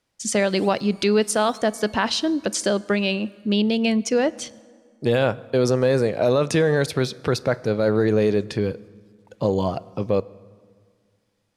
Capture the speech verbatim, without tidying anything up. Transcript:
necessarily what you do itself that's the passion, but still bringing meaning into it. Yeah, it was amazing. I loved hearing her pers- perspective. I related to it a lot about